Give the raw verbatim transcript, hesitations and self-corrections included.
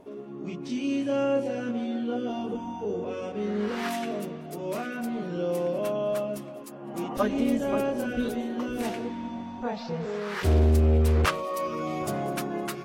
With Jesus I'm in love, oh I'm in love, oh I'm in love. With Jesus I'm in love. Precious.